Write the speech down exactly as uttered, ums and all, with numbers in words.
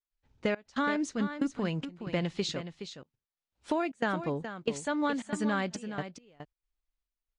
There are times when poo-pooing can be beneficial. For example, if someone has an idea